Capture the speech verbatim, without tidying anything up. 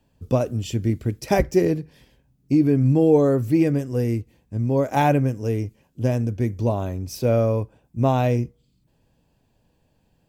The button should be protected even more vehemently and more adamantly than the big blind. So my